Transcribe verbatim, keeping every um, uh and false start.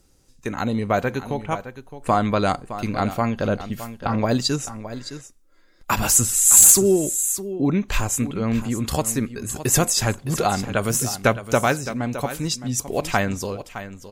den Anime weitergeguckt habe. Vor allem, weil er gegen Anfang relativ langweilig ist. Aber es ist so, so unpassend irgendwie und trotzdem, es, es hört sich halt gut an. Da weiß ich, da, da weiß ich in meinem Kopf nicht, wie ich es beurteilen soll.